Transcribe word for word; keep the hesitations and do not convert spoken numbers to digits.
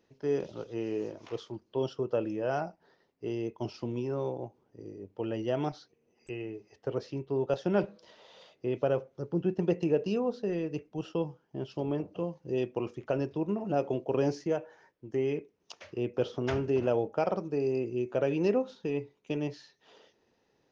eh, resultó en su totalidad eh, consumido eh, por las llamas eh, este recinto educacional. Eh, para el punto de vista investigativo, se dispuso en su momento eh, por el fiscal de turno la concurrencia de eh, personal de la BOCAR, de eh, Carabineros, eh, quienes